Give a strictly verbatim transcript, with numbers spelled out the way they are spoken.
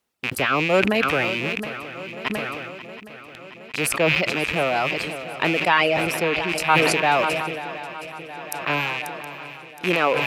Download my brain. Just go hit my pillow. On the Guy episode, he talked about, uh, you know,